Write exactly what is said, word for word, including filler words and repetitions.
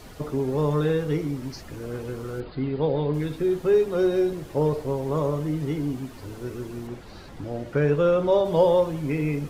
Courant les risques, la tyrannie suprême transforme la visite. Mon père m'a marié